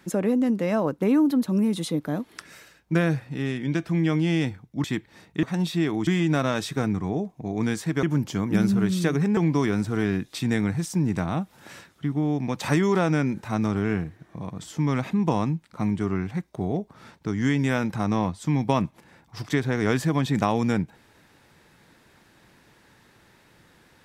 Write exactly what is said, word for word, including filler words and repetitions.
연설을 했는데요. 내용 좀 정리해 주실까요? 네, 윤 대통령이 한 시 우리나라 시간으로 오늘 새벽 일 분쯤 연설을 음. 시작을 했는 정도 연설을 진행을 했습니다. 그리고 뭐 자유라는 단어를 어, 이십일 번 강조를 했고 또 유엔이라는 단어 이십 번, 국제사회가 십삼 번씩 나오는